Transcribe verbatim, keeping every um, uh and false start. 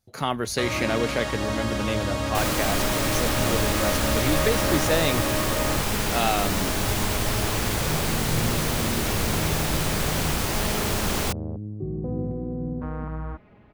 conversation. I wish I could remember the name of that podcast. It's really interesting. But he was basically saying, um,